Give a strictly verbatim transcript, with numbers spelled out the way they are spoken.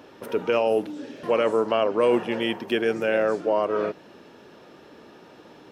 To build whatever amount of road you need to get in there, water.